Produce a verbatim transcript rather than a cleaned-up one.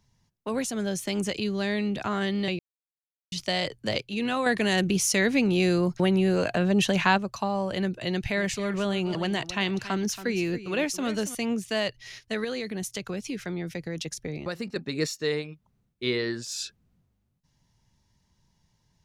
What were some of those things that you learned on your that that you know are going to be serving you when you eventually have a call in a in a parish, Lord willing, when that time comes for you? What are some of those things that that really are going to stick with you from your vicarage experience? Well, I think the biggest thing is